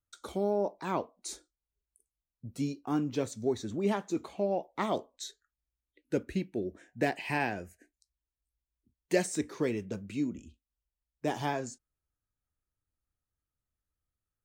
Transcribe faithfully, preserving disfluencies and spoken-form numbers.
call out the unjust voices. We have to call out the people that have desecrated the beauty, that has